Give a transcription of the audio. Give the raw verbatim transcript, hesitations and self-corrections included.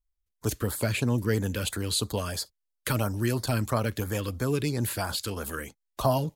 With professional-grade industrial supplies, count on real-time product availability and fast delivery. Call,